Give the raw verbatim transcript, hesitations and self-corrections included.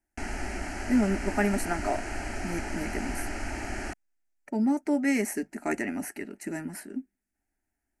今わかりました。なんか見え、見えてます。トマトベースって書いてありますけど、違います？